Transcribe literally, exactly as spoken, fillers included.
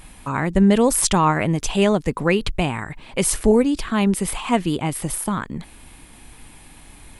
The middle star in the tail of the Great Bear is forty times as heavy as the Sun.